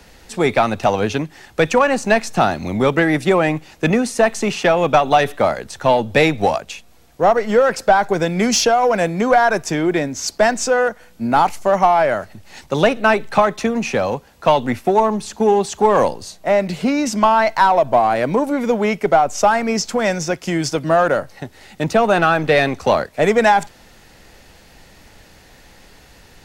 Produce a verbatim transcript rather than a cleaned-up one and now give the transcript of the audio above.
This week on the television, but join us next time when we'll be reviewing the new sexy show about lifeguards called Babe Watch. Robert Urick's back with a new show and a new attitude in Spencer Not For Hire. The late-night cartoon show called Reform School Squirrels. And He's My Alibi, a movie of the week about Siamese twins accused of murder. Until then, I'm Dan Clark. And even after